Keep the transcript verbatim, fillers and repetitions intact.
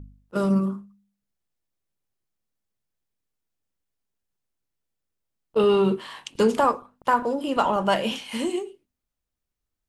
Ừ. Ừ, đúng, tao tao cũng hy vọng là vậy.